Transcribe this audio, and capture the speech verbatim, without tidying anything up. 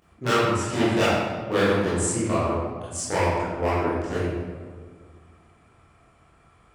Mountains heaved up where had been sea bottom and swamp and watery plain.